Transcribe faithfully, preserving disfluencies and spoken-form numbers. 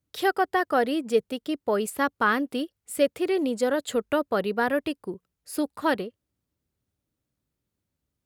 ଶିକ୍ଷକତା କରି ଯେତିକି ପଇସା ପାଆନ୍ତି, ସେଥିରେ ନିଜର ଛୋଟ ପରିବାରଟିକୁ ସୁଖରେ